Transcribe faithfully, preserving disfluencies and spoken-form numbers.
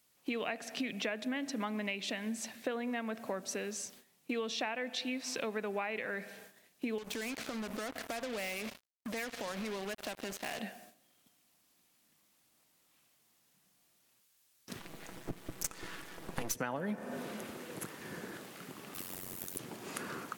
He will execute judgment among the nations, filling them with corpses. He will shatter chiefs over the wide earth. He will drink from the brook by the way, therefore he will lift up his head. Thanks, Mallory.